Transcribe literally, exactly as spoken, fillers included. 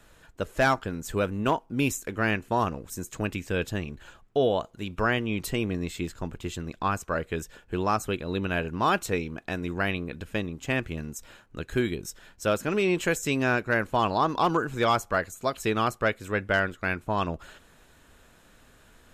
the Falcons, who have not missed a grand final since twenty thirteen, or the brand new team in this year's competition, the Icebreakers, who last week eliminated my team and the reigning defending champions, the Cougars. So it's going to be an interesting uh, grand final. I'm I'm rooting for the Icebreakers. I'd like to see an Icebreakers Red Barons grand final.